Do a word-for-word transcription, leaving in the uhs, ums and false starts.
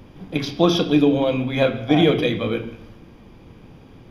Explicitly the one, we have videotape of it.